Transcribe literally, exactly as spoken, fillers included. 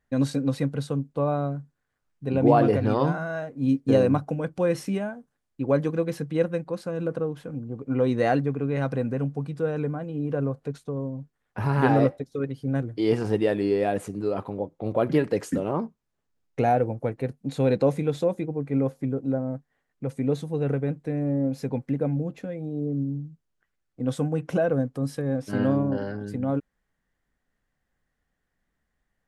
No, sé- no siempre son todas de la misma Iguales, ¿no? calidad y, y Sí. además como es poesía, igual yo creo que se pierden cosas en la traducción. Yo- lo ideal yo creo que es aprender un poquito de alemán y ir a los textos, viendo Ah, los eh, textos originales. y eso sería lo ideal, sin dudas, con, cu- con cualquier texto, ¿no? Claro, con cualquier, sobre todo filosófico, porque los, filo- la- los filósofos de repente se complican mucho y, y no son muy claros, entonces si no, Ah, si no